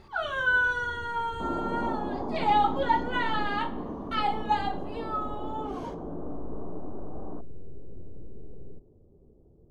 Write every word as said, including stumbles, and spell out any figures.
เจลเพื่อนรัก I love you